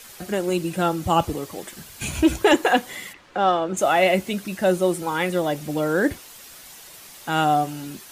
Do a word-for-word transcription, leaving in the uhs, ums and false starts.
definitely become popular culture. um, so I, I think because those lines are like blurred, um,